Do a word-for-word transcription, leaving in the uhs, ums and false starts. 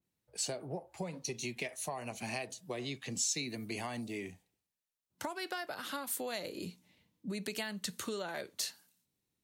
So at what point did you get far enough ahead where you can see them behind you? Probably by about halfway, we began to pull out